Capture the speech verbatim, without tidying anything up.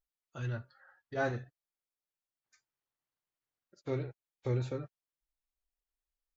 Aynen. Yani söyle söyle söyle.